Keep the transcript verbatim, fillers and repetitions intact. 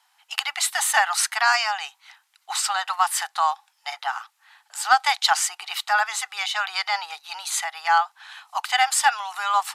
I kdybyste se rozkrájeli, usledovat se to nedá. Zlaté časy, kdy v televizi běžel jeden jediný seriál, o kterém se mluvilo v